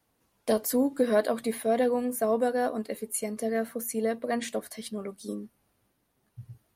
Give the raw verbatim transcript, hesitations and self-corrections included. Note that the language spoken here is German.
Dazu gehört auch die Förderung sauberer und effizienterer fossiler Brennstofftechnologien.